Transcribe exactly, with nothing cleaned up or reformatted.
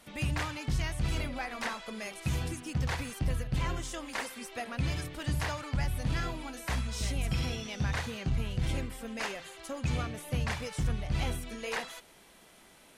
Beating on their chest, get it right on Malcolm X. Please keep the peace, cause if cowards show me disrespect, my niggas put a soul to rest, and I don't wanna see you. Champagne in my campaign, Kim for mayor. Told you I'm the same bitch from the escalator.